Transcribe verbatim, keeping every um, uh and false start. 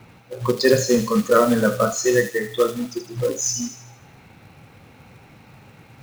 Las cocheras se encontraban en la parcela que actualmente ocupa el cine.